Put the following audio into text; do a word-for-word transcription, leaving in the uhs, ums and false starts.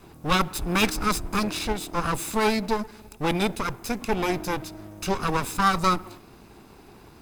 What makes us anxious or afraid, we need to articulate it to our Father